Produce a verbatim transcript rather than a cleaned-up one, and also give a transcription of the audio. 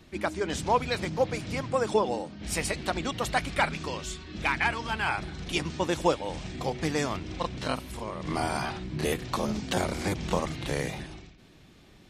Aplicaciones móviles de Cope y Tiempo de Juego. sesenta minutos taquicárdicos. Ganar o ganar. Tiempo de Juego. Cope León. Otra forma de contar deporte.